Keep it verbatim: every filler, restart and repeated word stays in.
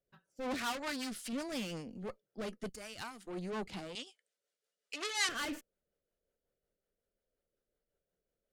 So how were you feeling, w- like the day of? Were you okay? Yeah, I